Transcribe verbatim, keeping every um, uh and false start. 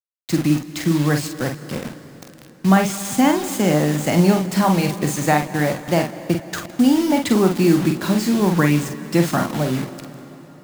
to be too restrictive. My sense is, and you'll tell me if this is accurate, that between the two of you, because you were raised differently,